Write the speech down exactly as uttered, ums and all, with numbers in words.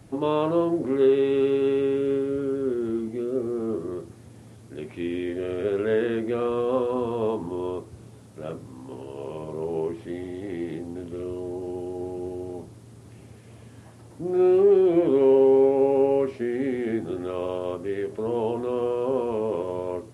Manum glega, le kine legam, la moroshin do. Moroshin na bi prona.